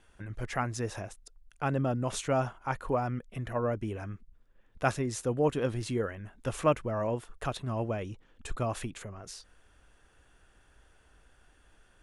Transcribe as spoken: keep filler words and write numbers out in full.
per transit est, anima nostra aquam intorobilem. That is, the water of his urine, the flood whereof, cutting our way, took our feet from us.